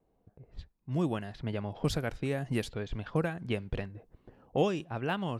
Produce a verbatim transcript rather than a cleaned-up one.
Muy buenas, me llamo José García y esto es Mejora y Emprende. Hoy hablamos